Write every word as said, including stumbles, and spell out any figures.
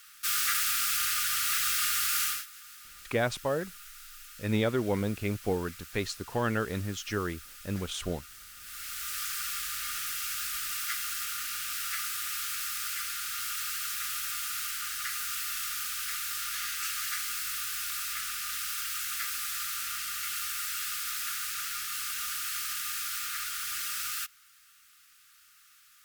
Gaspard and the other woman came forward to face the coroner and his jury and was sworn.